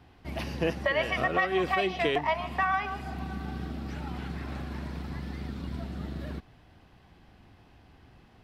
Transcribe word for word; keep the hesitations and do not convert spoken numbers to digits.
So this is the presentation for any size?